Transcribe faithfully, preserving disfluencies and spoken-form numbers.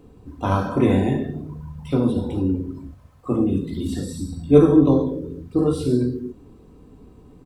다 불에 태워졌던 그런 일들이 있었습니다. 여러분도 들었을